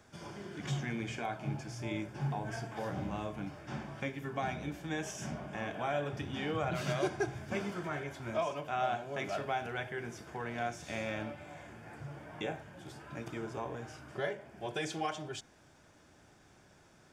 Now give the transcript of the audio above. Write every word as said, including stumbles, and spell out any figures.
Extremely shocking to see all the support and love, and thank you for buying Infamous. And why I looked at you, I don't know. Thank you for buying Infamous. Oh, no problem. Uh, thanks for buying the record and supporting us, and yeah, just thank you as always. Great. Well, thanks for watching.